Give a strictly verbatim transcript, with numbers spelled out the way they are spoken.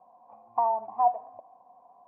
um, habit